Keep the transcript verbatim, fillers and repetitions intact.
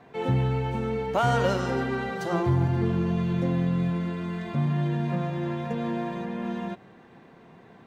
pas le temps.